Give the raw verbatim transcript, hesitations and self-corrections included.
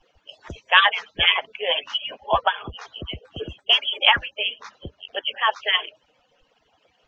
God is that good to you, who allows you to do any and everything. But you have to